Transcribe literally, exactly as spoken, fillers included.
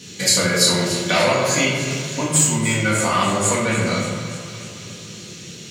Kriegsverletzungen, Dauerkrieg und zunehmende Verarmung von Ländern.